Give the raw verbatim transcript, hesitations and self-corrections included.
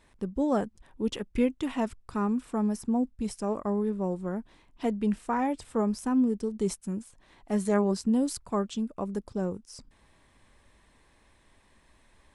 The bullet, which appeared to have come from a small pistol or revolver, had been fired from some little distance, as there was no scorching of the clothes.